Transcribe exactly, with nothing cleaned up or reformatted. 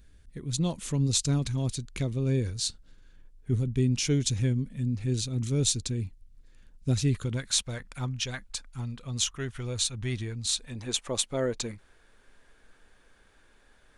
It was not from the stout-hearted Cavaliers, who had been true to him in his adversity, that he could expect abject and unscrupulous obedience in his prosperity.